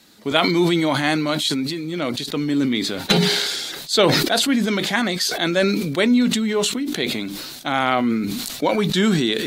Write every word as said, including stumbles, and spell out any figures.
without moving your hand much, and you know, just a millimeter. So that's really the mechanics. And then when you do your sweep picking, um, what we do here